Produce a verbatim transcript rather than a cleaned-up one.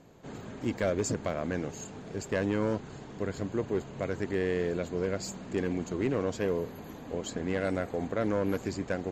y cada vez se paga menos. Este año, por ejemplo, pues parece que las bodegas tienen mucho vino, no sé, o, o se niegan a comprar, no necesitan